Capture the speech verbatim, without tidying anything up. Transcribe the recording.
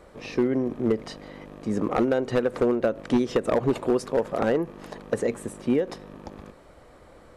schön mit diesem anderen Telefon, da gehe ich jetzt auch nicht groß drauf ein. Es existiert.